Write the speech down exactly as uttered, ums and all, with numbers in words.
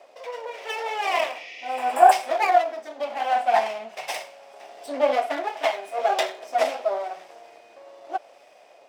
准备了三个盘子了，小妹哥。